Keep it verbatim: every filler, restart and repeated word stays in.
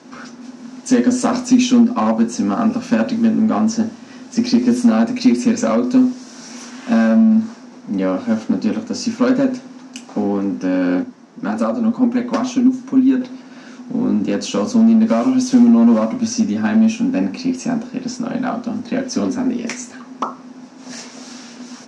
ca. sechzig Stunden Arbeit sind wir endlich fertig mit dem Ganzen. Sie kriegt jetzt nach, dann kriegt sie ihr Auto. Ähm, ja, ich hoffe natürlich, dass sie Freude hat. Und äh, wir haben das Auto noch komplett gewaschen und aufpoliert. Und jetzt steht es unten in der Garage, jetzt müssen wir nur noch warten, bis sie daheim ist. Und dann kriegt sie endlich ihr neues Auto. Und die Reaktion haben wir jetzt.